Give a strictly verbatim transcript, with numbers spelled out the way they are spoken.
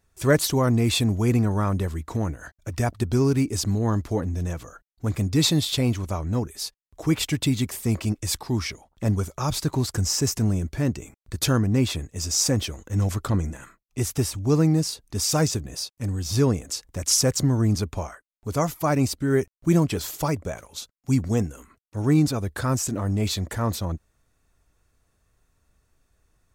Threats to our nation waiting around every corner. Adaptability is more important than ever. When conditions change without notice, quick strategic thinking is crucial. And with obstacles consistently impending, determination is essential in overcoming them. It's this willingness, decisiveness, and resilience that sets Marines apart. With our fighting spirit, we don't just fight battles, we win them. Marines are the constant our nation counts on.